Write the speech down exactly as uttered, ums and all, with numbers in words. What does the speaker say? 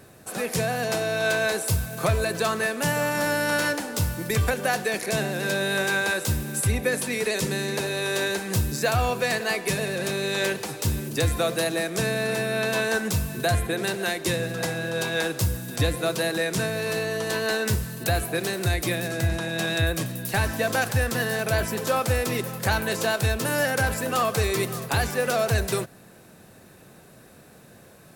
خس کل جان من بی پلتد خس سی به سیر من جواب نگرد جزدا دل من دست من نگرد جزدا دل من دست من نگرد کت که بخت من رفشی جا ببی کم نشوه من رفشی نا ببی هشت را رندوم